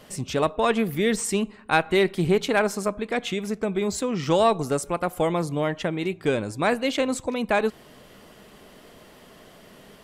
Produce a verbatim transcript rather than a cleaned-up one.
ela pode vir sim a ter que retirar os seus aplicativos e também os seus jogos das plataformas norte-americanas. Mas deixa aí nos comentários